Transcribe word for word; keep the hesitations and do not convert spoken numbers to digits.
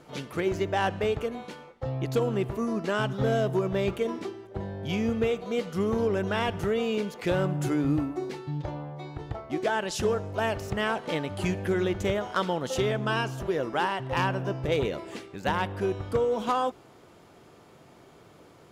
and crazy about bacon. It's only food, not love we're making. You make me drool and my dreams come true. You got a short flat snout and a cute curly tail. I'm gonna share my swill right out of the pail, 'cause I could go hog